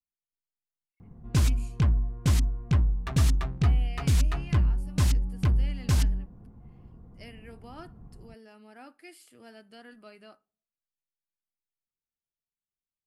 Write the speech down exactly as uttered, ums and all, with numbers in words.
هي العاصمة الاقتصادية للمغرب؟ الرباط ولا مراكش ولا الدار البيضاء؟